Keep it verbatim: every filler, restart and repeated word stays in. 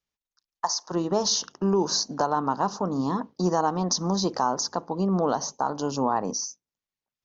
Es prohibeix l'ús de la megafonia i d'elements musicals que puguin molestar els usuaris.